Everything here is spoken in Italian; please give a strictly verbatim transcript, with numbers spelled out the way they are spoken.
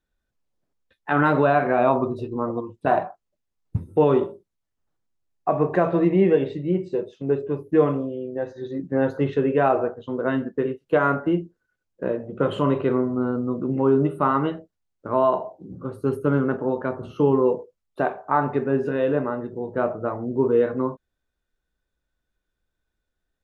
È una guerra, è ovvio che ci rimangono te. Poi, ha bloccato di viveri, si dice, ci sono delle situazioni nella striscia nella striscia di Gaza che sono veramente terrificanti, eh, di persone che non, non muoiono di fame, però questa situazione non è provocata solo, cioè anche da Israele, ma anche provocata da un governo